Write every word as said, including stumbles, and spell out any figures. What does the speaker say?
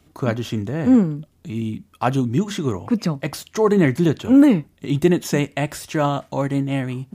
그 아저씨인데 음. 이 아주 미국식으로 그쵸? extraordinary 들렸죠? 네. It didn't say extraordinary.